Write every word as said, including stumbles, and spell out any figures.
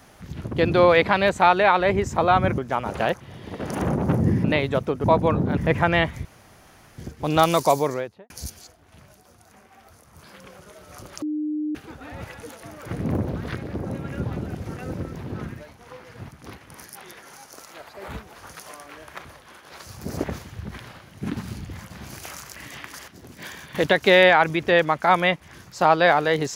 কিন্তু এখানে সালে আলাইহিস সালামের জানা যায় নেই যতটুকু কবর, এখানে অন্যান্য কবর রয়েছে। এটাকে আরবিতে মাকামে সালে আলাইহিস